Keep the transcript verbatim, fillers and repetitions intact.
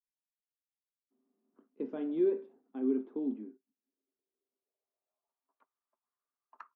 If I knew it, I would have told you.